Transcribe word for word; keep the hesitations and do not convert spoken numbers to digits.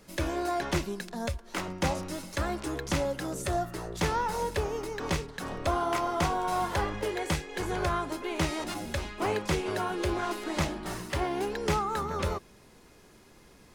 Feel like giving up, desperate time to tell yourself, try again. Oh, happiness is around the bend, waiting on you, my friend. Hang on.